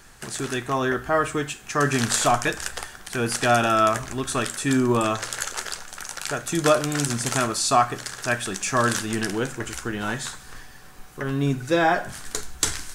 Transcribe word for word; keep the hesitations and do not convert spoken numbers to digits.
let's see what they call here, power switch charging socket. So it's got uh, looks like two uh, got two buttons and some kind of a socket to actually charge the unit with, which is pretty nice. We're gonna need that.